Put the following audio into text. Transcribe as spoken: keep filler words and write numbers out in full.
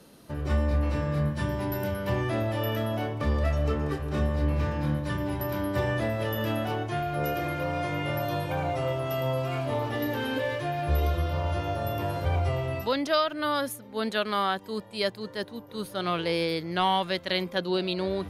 Buongiorno, buongiorno a tutti, a tutte e a tutti, sono le nove e trentadue minuti